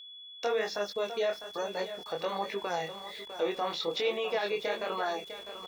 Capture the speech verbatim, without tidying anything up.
तब एहसास हुआ कि यार पूरा लाइफ तो खत्म हो चुका है, अभी तो हम सोचे ही नहीं कि आगे क्या करना है।